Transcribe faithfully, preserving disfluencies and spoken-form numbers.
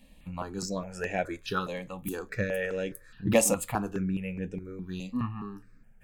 And, like, as long as they have each other, they'll be okay. Like, I guess that's kind of the meaning of the movie. Mm-hmm.